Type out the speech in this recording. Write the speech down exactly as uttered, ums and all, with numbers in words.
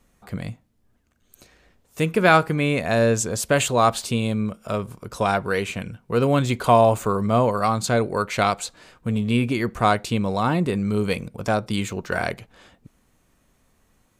Alchemy. Think of Alchemy as a special ops team of a collaboration. We're the ones you call for remote or on-site workshops when you need to get your product team aligned and moving without the usual drag.